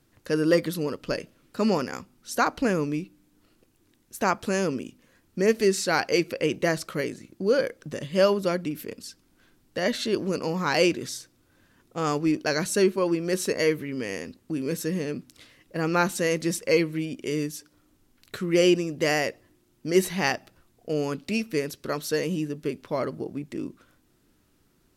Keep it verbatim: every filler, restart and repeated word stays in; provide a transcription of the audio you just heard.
because the Lakers want to play. Come on now. Stop playing with me. Stop playing with me. Memphis shot eight for eight. That's crazy. Where the hell was our defense? That shit went on hiatus. Uh, we like I said before, we missing Avery, man. We missing him. And I'm not saying just Avery is creating that mishap on defense, but I'm saying he's a big part of what we do.